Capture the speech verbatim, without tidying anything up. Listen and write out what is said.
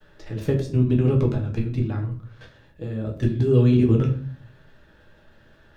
halvfems minutter på Bernabeu, de er lange. Øh, og det lyder jo egentlig underligt.